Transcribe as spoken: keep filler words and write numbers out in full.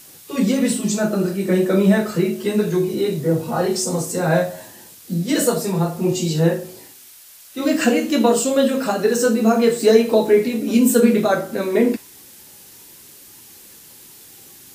तो ये भी सूचना तंत्र की कहीं कमी है। खरीद केंद्र जो कि एक व्यवहारिक समस्या है, ये सबसे महत्वपूर्ण चीज है, क्योंकि खरीद के वर्षों में जो खाद्य रसद विभाग, एफसीआई, कोऑपरेटिव, इन सभी डिपार्टमेंट